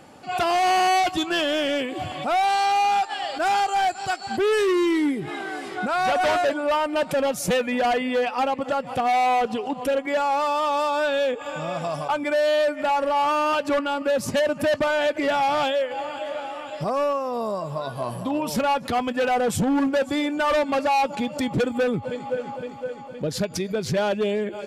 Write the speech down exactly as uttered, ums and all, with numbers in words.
ताज ने नारे तकबीर जब लानत रस्से दी आई है अरब दा ताज उतर गया है अंग्रेज दा राज उन्हां दे सिर ते बह गया है। दूसरा कम जड़ा रसूल दे दीन नालों मजाक कीती फिर दिल बस सच्ची दस्या जे